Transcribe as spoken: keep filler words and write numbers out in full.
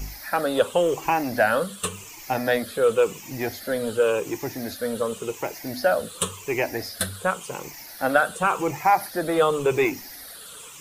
hammer your whole hand down and make sure that your strings are, you're pushing the strings onto the frets themselves to get this tap sound. And that tap would have to be on the beat.